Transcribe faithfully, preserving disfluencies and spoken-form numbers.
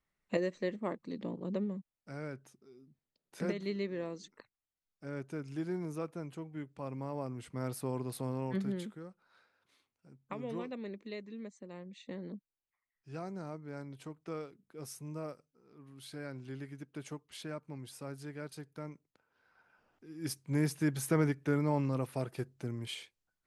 Hedefleri farklıydı onunla değil mi? Evet. e, Ted Belli birazcık. evet, evet, Lily'nin zaten çok büyük parmağı varmış. Meğerse orada sonradan Hı ortaya hı. çıkıyor. E, Ama onlar Ro- da manipüle edilmeselermiş yani. Yani abi, yani çok da aslında e, şey, yani Lily gidip de çok bir şey yapmamış. Sadece gerçekten is- ne isteyip istemediklerini onlara fark ettirmiş.